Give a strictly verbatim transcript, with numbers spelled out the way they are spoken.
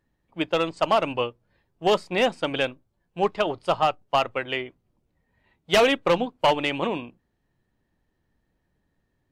वितरण समारंभ व स्नेह संमेलन मोठ्या उत्साहात पार पडले। यावेळी प्रमुख पाहुणे म्हणून